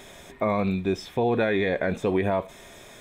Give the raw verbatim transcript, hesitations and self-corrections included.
on this folder here, and so we have